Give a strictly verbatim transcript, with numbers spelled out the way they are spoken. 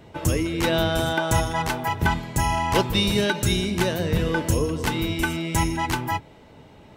भैया ओ दिया दिया ओ भौजी